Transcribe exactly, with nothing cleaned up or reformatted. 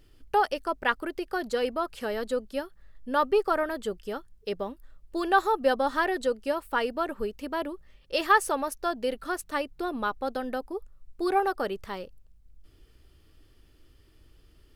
ଏକ ପ୍ରାକୃତିକ ଜୈବ କ୍ଷୟଯୋଗ୍ୟ, ନବୀକରଣଯୋଗ୍ୟ ଏବଂ ପୁନଃବ୍ୟବହାରଯୋଗ୍ୟ ଫାଇବର୍ ହୋଇଥିବାରୁ ଏହା ସମସ୍ତ ଦୀର୍ଘସ୍ଥାୟିତ୍ଵ ମାପଦଣ୍ଡକୁ ପୂରଣ କରିଥାଏ ।